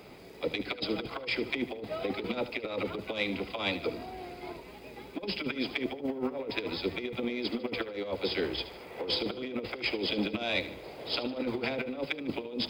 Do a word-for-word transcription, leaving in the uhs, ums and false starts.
but because of the crush of people, they could not get out of the plane to find them. Most of these people were relatives of Vietnamese military officers or civilian officials in Da Nang, someone who had enough influence